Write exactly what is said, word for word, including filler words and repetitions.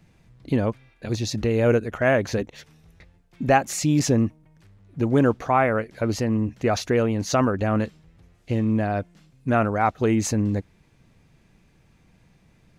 you know, that was just a day out at the Crags. I, that season, the winter prior, I was in the Australian summer down at in uh, Mount Arapiles, and the